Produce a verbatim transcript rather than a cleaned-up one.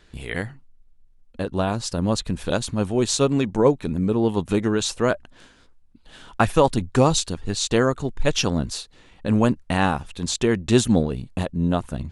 Here? At last, I must confess, my voice suddenly broke in the middle of a vigorous threat. I felt a gust of hysterical petulance and went aft and stared dismally at nothing.